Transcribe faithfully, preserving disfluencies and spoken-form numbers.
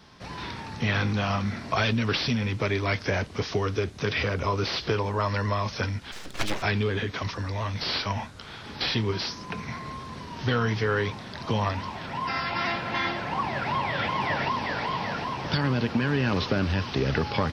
And um, I had never seen anybody like that before that, that had all this spittle around their mouth, and I knew it had come from her lungs. So she was very, very gone. Paramedic Mary Alice Van Hefty and her partner